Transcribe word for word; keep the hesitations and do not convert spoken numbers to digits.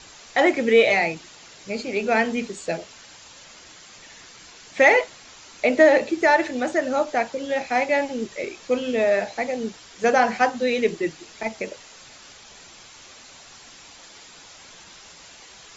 انا كبرياء قاعد ماشي، الايجو عندي في السما. فانت اكيد تعرف المثل اللي هو بتاع كل حاجه كل حاجه زاد عن حده يقلب ضده، حاجه كده.